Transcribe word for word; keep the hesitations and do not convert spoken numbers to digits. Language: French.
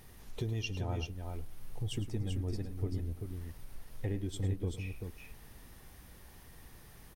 Tenez, général, général, consultez mademoiselle Pauline. Elle est de son époque.